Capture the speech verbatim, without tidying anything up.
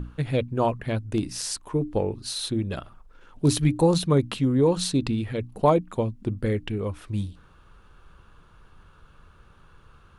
I had not had this scruple sooner was because my curiosity had quite got the better of me.